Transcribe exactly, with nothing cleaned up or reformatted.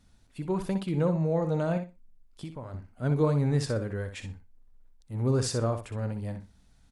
If you both think you know more than I, keep on. I'm going in this other direction." And Willis set off to run again.